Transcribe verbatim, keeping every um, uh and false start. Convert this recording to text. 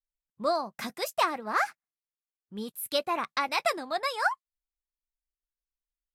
もう隠してあるわ。見つけたらあなたのものよ。